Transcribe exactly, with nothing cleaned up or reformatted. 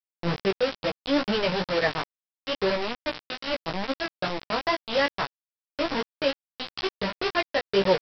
मुझे तो यकीन भी नहीं हो रहा कि दोनों के लिए हमने जो समझौता किया था, तुम मुझसे पीछे कैसे हट सकते हो।